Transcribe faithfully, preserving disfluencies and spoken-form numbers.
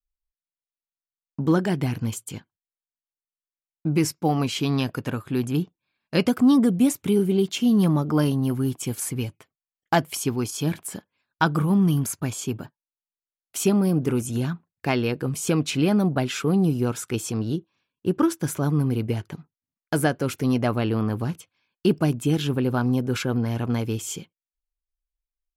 Благодарности. Без помощи некоторых людей эта книга без преувеличения могла и не выйти в свет. От всего сердца огромное им спасибо. Всем моим друзьям, коллегам, всем членам большой нью-йоркской семьи и просто славным ребятам за то, что не давали унывать и поддерживали во мне душевное равновесие.